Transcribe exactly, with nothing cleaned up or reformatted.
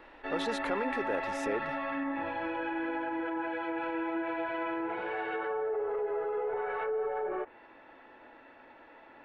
I was just coming to that, he said.